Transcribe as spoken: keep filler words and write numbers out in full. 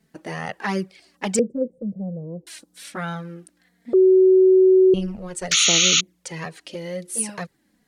that. I I did take some time off from once I started to have kids. Yeah. I